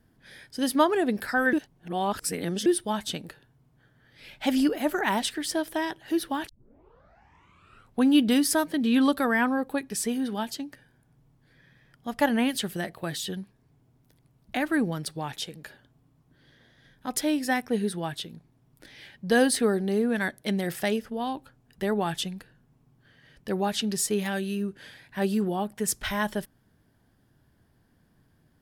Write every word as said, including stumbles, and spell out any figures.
So this moment of encouragement, who's watching? Have you ever asked yourself that? Who's watching? When you do something, do you look around real quick to see who's watching? Well, I've got an answer for that question. Everyone's watching. I'll tell you exactly who's watching. Those who are new in, our, in their faith walk, they're watching. They're watching to see how you how you walk this path of